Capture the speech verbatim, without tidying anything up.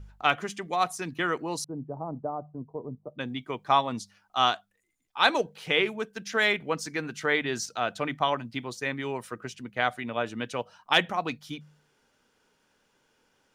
Uh, Christian Watson, Garrett Wilson, Jahan Dotson, Cortland Sutton, and Nico Collins. Uh, I'm okay with the trade. Once again, the trade is uh, Tony Pollard and Deebo Samuel for Christian McCaffrey and Elijah Mitchell. I'd probably keep